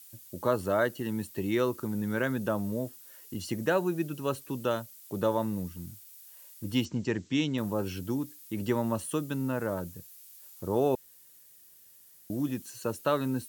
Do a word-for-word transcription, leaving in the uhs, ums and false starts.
указателями, стрелками, номерами домов и всегда выведут вас туда, куда вам нужно, где с нетерпением вас ждут и где вам особенно рады. Ровные улицы составлены